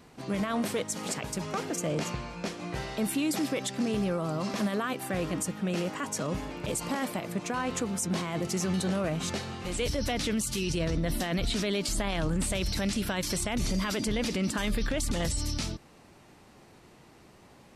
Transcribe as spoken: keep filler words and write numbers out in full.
renowned for its protective properties. Infused with rich camellia oil and a light fragrance of camellia petal, it's perfect for dry, troublesome hair that is undernourished. Visit the Bedroom Studio in the Furniture Village sale and save twenty-five percent and have it delivered in time for Christmas.